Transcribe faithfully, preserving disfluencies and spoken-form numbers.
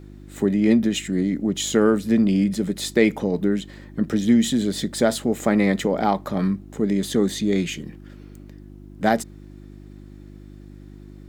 for the industry which serves the needs of its stakeholders and produces a successful financial outcome for the association. That's